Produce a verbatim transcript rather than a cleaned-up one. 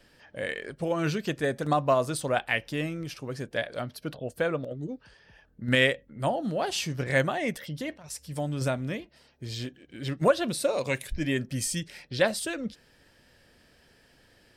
Euh, pour un jeu qui était tellement basé sur le hacking, je trouvais que c'était un petit peu trop faible à mon goût. Mais non, moi, je suis vraiment intrigué par ce qu'ils vont nous amener. Je, je, moi, j'aime ça, recruter des N P C. J'assume